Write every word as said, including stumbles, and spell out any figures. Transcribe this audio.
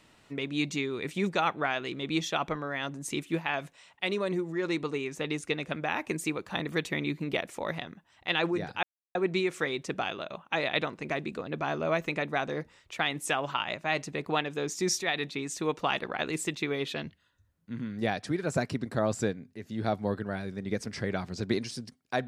maybe you do. If you've got Riley, maybe you shop him around and see if you have anyone who really believes that he's going to come back and see what kind of return you can get for him. And I would, yeah. I, I would be afraid to buy low. I, I don't think I'd be going to buy low. I think I'd rather try and sell high if I had to pick one of those two strategies to apply to Riley's situation. Mm-hmm. Yeah, tweet at us at Keeping Karlsson if you have Morgan Riley, then you get some trade offers. I'd be interested. I'd